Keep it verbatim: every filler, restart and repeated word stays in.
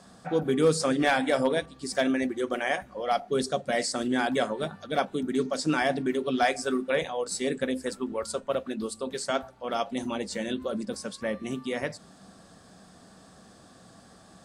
आपको वीडियो समझ में आ गया होगा कि किस कारण मैंने वीडियो बनाया और आपको इसका प्राइस समझ में आ गया होगा। अगर आपको वीडियो पसंद आया तो वीडियो को लाइक जरूर करें और शेयर करें फेसबुक व्हाट्सएप पर अपने दोस्तों के साथ। और आपने हमारे चैनल को अभी तक सब्सक्राइब नहीं किया है